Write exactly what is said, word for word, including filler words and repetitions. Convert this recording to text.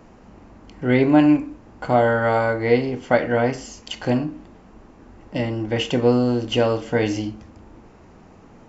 Ramen Karaage Fried Rice Chicken and Vegetable Jalfrezi